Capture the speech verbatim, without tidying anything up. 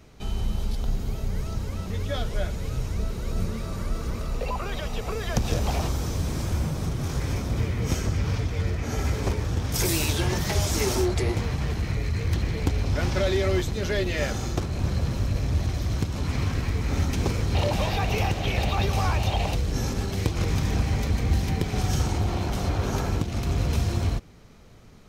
Сейчас же! Прыгайте, прыгайте! Контролирую снижение. Уходи от них, твою мать!